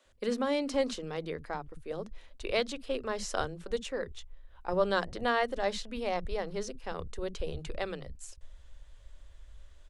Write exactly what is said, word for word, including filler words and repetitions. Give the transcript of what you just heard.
It is my intention, my dear Copperfield, to educate my son for the church. I will not deny that I should be happy on his account to attain to eminence.